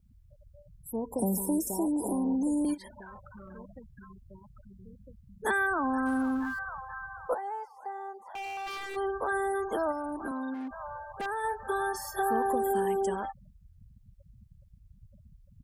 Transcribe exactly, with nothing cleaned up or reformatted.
Everything I need now. When you're on by my side. Vocalfy dot